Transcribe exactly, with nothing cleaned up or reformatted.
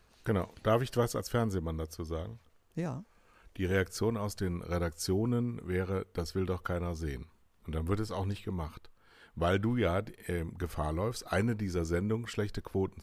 Genau. Darf ich was als Fernsehmann dazu sagen? Ja. Die Reaktion aus den Redaktionen wäre, das will doch keiner sehen. Und dann wird es auch nicht gemacht. Weil du ja äh, Gefahr läufst, eine dieser Sendungen schlechte Quoten